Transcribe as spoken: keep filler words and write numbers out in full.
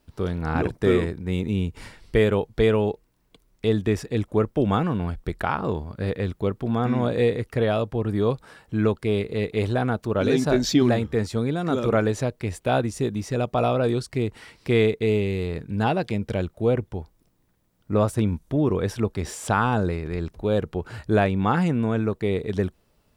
en arte, no, pero... Ni, ni, pero, pero el, des, el cuerpo humano no es pecado. El, el cuerpo humano mm. es, es creado por Dios. Lo que es, es la naturaleza, la intención, la intención y la claro. naturaleza que está. Dice, dice la palabra de Dios que, que eh, nada que entra al cuerpo lo hace impuro, es lo que sale del cuerpo. La imagen no es lo que del